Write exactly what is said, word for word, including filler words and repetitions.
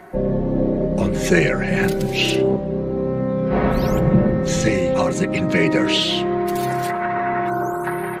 On their hands. They are the invaders.